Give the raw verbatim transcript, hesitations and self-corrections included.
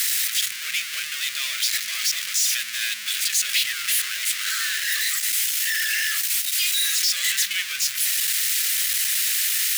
twenty-one million dollars at the box office and then disappeared forever. So this movie was